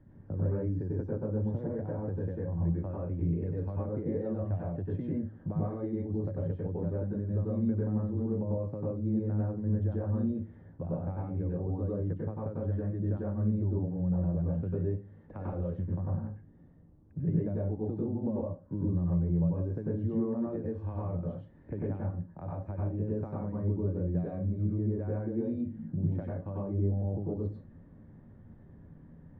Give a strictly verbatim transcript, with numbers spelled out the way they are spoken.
رئیس ستاد مشترک ارتش آمریکایی اظهاراتی اعلام کرد که چین برای گسترش قدرت نظامی به منظور بازسازی نظم جهانی و تغییر اوضاعی که پس از جنگ جهانی دوم منظم شده تلاش می‌کند. وی در گفتگو با روزنامه وال استریت ژورنال اظهار داشت پکن از طریق سرمایه‌گذاری در نیروی دریایی موشک‌های مافوق